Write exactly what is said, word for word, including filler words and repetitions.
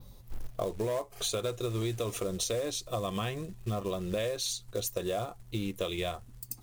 El blog serà traduït al francès, alemany, neerlandès, castellà i italià.